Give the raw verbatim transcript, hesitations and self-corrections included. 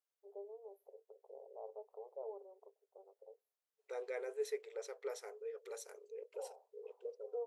Entonces no estrés, porque la verdad como que aburre un poquito, ¿no crees? Dan ganas de seguirlas aplazando y aplazando y aplazando y aplazando.